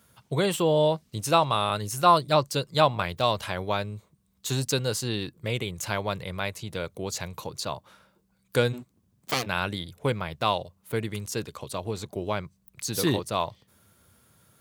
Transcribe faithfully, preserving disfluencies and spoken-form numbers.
我跟你说，你知道吗？你知道要真要买到台湾，就是真的是 Made in Taiwan M I T 的国产口罩，跟在哪里会买到菲律宾制的口罩，或者是国外制的口罩？